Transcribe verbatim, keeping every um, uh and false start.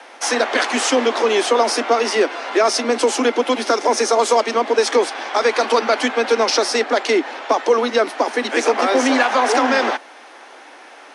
C'est la percussion de Cronier sur lancer parisien. Les Racingmen sont sous les poteaux du Stade français. Ça ressort rapidement pour Descos. Avec Antoine Batut maintenant chassé et plaqué par Paul Williams, par Philippe Conti-Pomi. Il avance quand même.